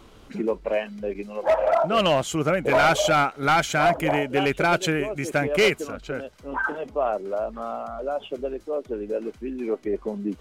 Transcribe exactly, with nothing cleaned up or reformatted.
chi lo prende, chi non lo prende. No, no, assolutamente, però, lascia, lascia anche de, delle lascia tracce delle di stanchezza. Non, cioè. se ne, non se ne parla, ma lascia delle cose a livello fisico che